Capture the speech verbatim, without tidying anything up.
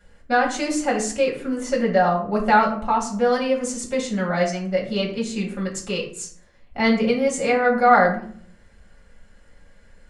Malchus had escaped from the citadel without the possibility of a suspicion arising that he had issued from its gates, and in his Arab garb